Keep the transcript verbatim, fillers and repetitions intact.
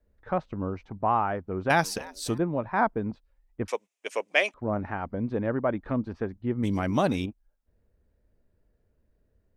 customers to buy those assets. So then what happens if a if a bank run happens and everybody comes and says, give me my money,